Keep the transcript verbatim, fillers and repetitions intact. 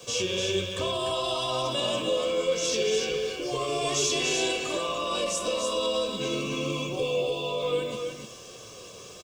Worship come and worship, worship Christ the newborn.